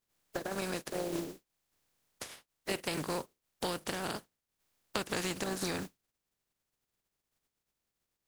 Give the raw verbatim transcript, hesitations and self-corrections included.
A mí me trae, te tengo otra, otra situación.